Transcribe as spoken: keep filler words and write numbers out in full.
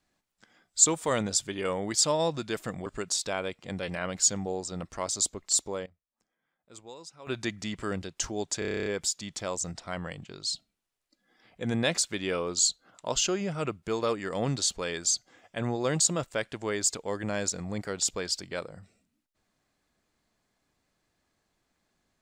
So far in this video, we saw all the different interpret static and dynamic symbols in a process book display, as well as how to dig deeper into tooltips, details, and time ranges. In the next videos, I'll show you how to build out your own displays, and we'll learn some effective ways to organize and link our displays together.